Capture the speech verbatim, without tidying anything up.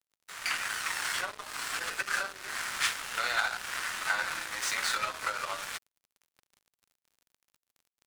No, yeah, I'm missing Sula for a lot.